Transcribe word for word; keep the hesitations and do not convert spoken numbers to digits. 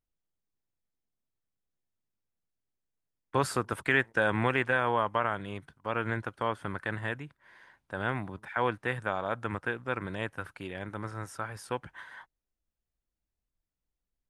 بص، التفكير التأملي ده هو عبارة عن ايه؟ عبارة ان انت بتقعد في مكان هادي، تمام، وبتحاول تهدى على قد ما تقدر من اي تفكير. يعني انت مثلا صاحي الصبح.